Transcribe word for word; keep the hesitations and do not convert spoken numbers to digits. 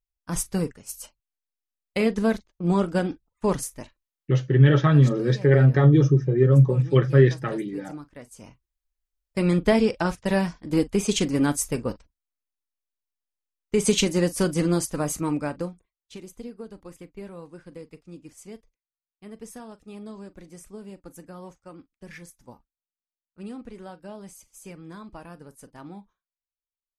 а стойкость. Эдвард Морган Форстер. Los primeros años de este gran cambio sucedieron con fuerza y estabilidad. Комментарий автора, две тысячи двенадцатый год. В тысяча девятьсот девяносто восьмом году, через три года после первого выхода этой книги в свет, я написала к ней новое предисловие под заголовком «Торжество». В нем предлагалось всем нам порадоваться тому,